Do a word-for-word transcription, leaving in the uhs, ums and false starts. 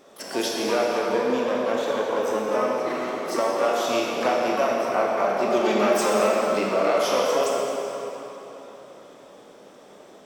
câștigat de mine ca și reprezentant sau ca și candidat al Partidului Național Liberal și a fost